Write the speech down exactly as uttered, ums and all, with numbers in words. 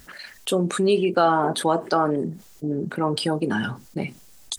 좀 분위기가 좋았던 음, 그런 기억이 나요. 네.